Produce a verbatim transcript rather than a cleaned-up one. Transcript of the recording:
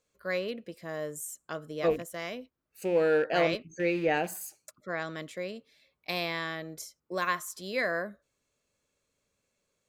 grade because of the oh, F S A. For right? elementary, yes. For elementary. And last year,